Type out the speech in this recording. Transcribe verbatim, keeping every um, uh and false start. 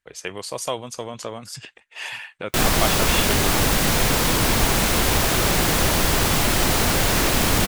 Isso aí vou só salvando, salvando, salvando. Já tem uma faixa cheia.